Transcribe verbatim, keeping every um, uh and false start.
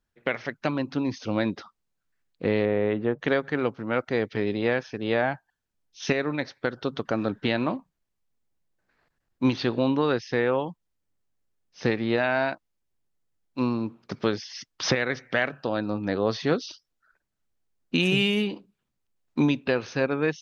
perfectamente un instrumento. Eh, yo creo que lo primero que pediría sería ser un experto tocando el piano. Mi segundo deseo sería, mm, pues, ser experto en los negocios. Sí, Y mi tercer deseo